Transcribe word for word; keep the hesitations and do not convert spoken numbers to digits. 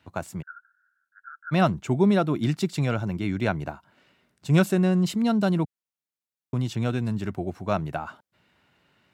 것 같습니다. 그러면 조금이라도 일찍 증여를 하는 게 유리합니다. 증여세는 십 년 단위로 돈이 증여됐는지를 보고 부과합니다.